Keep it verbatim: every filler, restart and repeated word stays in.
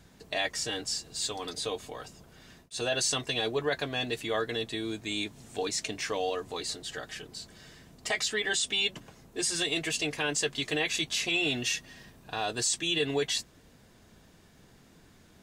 accents, so on and so forth. So that is something I would recommend if you are going to do the voice control or voice instructions. Text reader speed, this is an interesting concept. You can actually change uh, the speed in which